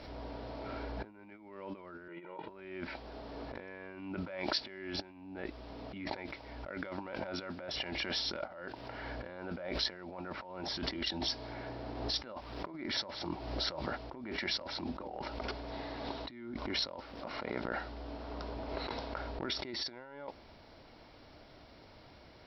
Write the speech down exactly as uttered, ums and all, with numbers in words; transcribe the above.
in the New World Order. You don't believe in the banksters, and that you think our government has our best interests at heart, and the banks are wonderful institutions. Still, go get yourself some silver. Go get yourself some gold. Do yourself a favor. Worst case scenario,